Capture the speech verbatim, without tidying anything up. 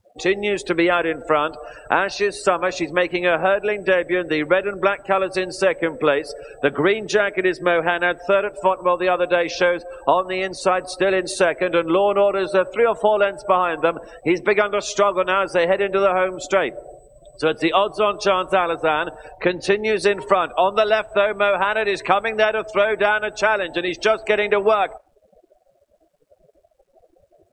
continues to be out in front. Ashes Summer, she's making her hurdling debut in the red and black colours in second place. The green jacket is Mohannad. Third at Fontwell the other day shows on the inside, still in second. And Law and Order's uh, three or four lengths behind them. He's begun to struggle now as they head into the home straight. So it's the odds-on chance. Alizan continues in front. On the left, though, Mohannad is coming there to throw down a challenge, and he's just getting to work.